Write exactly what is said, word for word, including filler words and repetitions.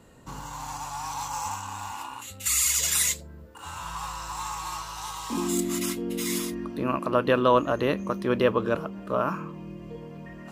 Tengok kalau dia lawan adik, kau tengok dia bergerak tu ah.